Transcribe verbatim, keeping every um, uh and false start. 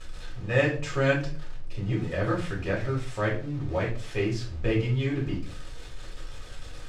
Ned Trent, can you ever forget her frightened white face begging you to be